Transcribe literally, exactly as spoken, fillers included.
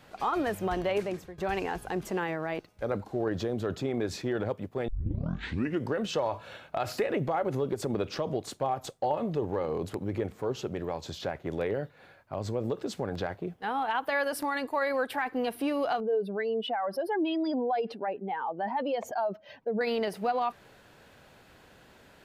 On this Monday, thanks for joining us. I'm Tanaya Wright. And I'm Corey James. Our team is here to help you plan. Rika Grimshaw uh, standing by with a look at some of the troubled spots on the roads. But we begin first with meteorologist Jackie Layer. How's the weather look this morning, Jackie? Oh, out there this morning, Corey, we're tracking a few of those rain showers. Those are mainly light right now. The heaviest of the rain is well off.